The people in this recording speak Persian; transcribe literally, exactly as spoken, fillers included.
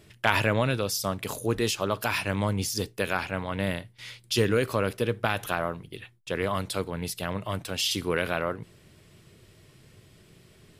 قهرمان داستان که خودش حالا قهرمان نیست، ضد قهرمانه، جلوی کاراکتر بد قرار میگیره، جلوی آنتاگونیست که همون آنتون شیگوره قرار میگیره.